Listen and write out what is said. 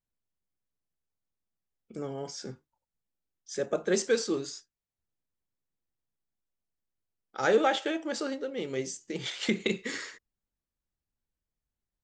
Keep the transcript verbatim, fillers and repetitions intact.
Nossa, isso é pra três pessoas. Ah, eu acho que eu ia comer sozinho também, mas tem que.